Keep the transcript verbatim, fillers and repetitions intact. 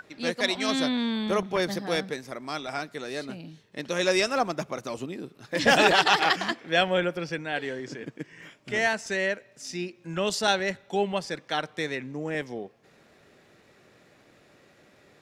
Y es como, cariñosa, mm, pero pues, se puede pensar mal, ajá, que la Diana. Sí. Entonces la Diana la mandas para Estados Unidos. Veamos el otro escenario, dice. ¿Qué hacer si no sabes cómo acercarte de nuevo?